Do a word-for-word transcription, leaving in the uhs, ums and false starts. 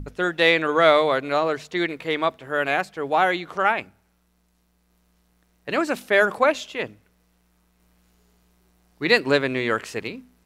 The third day in a row, another student came up to her and asked her, "Why are you crying?" And it was a fair question. We didn't live in New York City.